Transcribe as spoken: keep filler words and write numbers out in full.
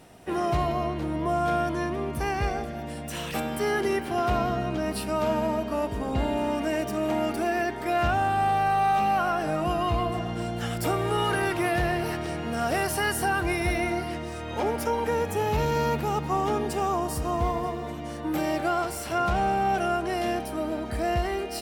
너무 많은데 달이 뜬 이 밤에 적어 보내도 될까요? 나도 모르게 나의 세상이 온통 그대가 번져서 내가 사랑해도 괜찮